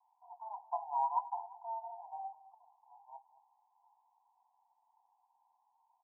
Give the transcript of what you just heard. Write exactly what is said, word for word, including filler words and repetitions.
scrittore spagnolo a giocare nella Liga Champions.